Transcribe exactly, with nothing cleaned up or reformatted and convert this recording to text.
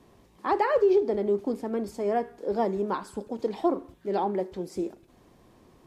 عاد عادي جدا أنه يكون ثمن السيارات غالي مع السقوط الحر للعملة التونسية.